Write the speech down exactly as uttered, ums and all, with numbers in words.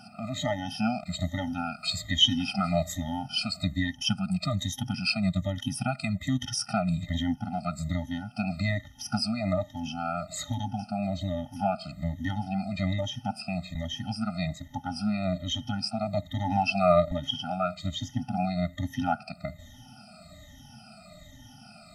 ruszania się. Już naprawdę przyspieszyliśmy mocno. Szósty bieg. Przewodniczący Stowarzyszenia do Walki z Rakiem Piotr Skali. Będziemy promować zdrowie. Ten bieg wskazuje na to, że z chorobą tą można walczyć. No, biorą w nim udział nasi pacjenci, nasi ozdrowieńcy. Pokazuje, że to jest choroba, którą można leczyć, ale przede wszystkim promuje profilaktykę.